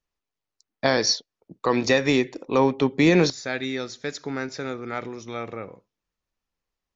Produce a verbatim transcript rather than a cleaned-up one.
És, com ja he dit, la utopia necessària i els fets comencen a donar-los la raó.